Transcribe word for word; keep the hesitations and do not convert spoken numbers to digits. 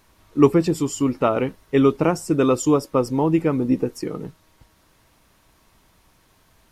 Lo fece sussultare e lo trasse dalla sua spasmodica meditazione.